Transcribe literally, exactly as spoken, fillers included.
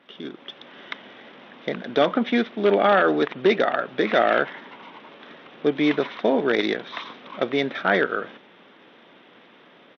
cubed. And don't confuse little r with big R. Big R would be the full radius of the entire Earth.